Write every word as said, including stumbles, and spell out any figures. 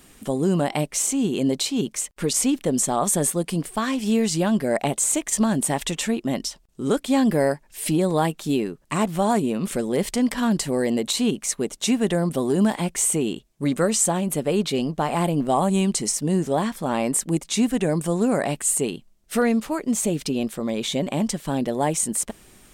Voluma X C in the cheeks perceived themselves as looking five years younger at six months after treatment. Look younger, feel like you. Add volume for lift and contour in the cheeks with Juvederm Voluma X C. Reverse signs of aging by adding volume to smooth laugh lines with Juvederm Volure X C. For important safety information and to find a licensed